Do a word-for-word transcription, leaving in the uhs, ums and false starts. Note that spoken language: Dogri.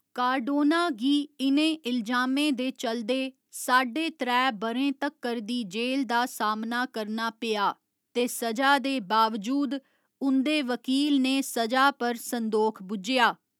कार्डोना गी इ'नें इल्जामें दे चलदे साड्डे त्रै ब'रें तक्कर दी जेल दा सामना करना पेआ ते स'जा दे बावजूद उं'दे वकील ने स'जा पर संदोख बुज्झेआ।